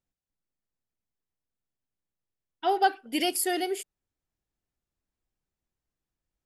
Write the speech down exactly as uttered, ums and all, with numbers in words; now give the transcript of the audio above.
Ama bak direkt söylemiş.